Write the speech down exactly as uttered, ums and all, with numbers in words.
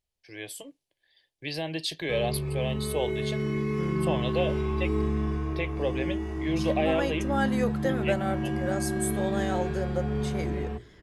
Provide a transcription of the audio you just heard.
başvuruyorsun. Vizen de çıkıyor Erasmus öğrencisi olduğu için. Sonra da tek tek problemin yurdu ayarlayıp... Çıkmama ihtimali yok değil mi? Ben artık Erasmus'ta onay aldığımda şey